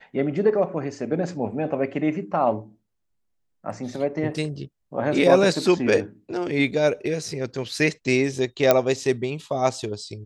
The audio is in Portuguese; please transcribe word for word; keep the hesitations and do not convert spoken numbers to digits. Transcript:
E à medida que ela for recebendo esse movimento, ela vai querer evitá-lo. Assim você vai ter Entendi. a E resposta ela que é você super. precisa. Não, e, gar- e assim, eu tenho certeza que ela vai ser bem fácil, assim.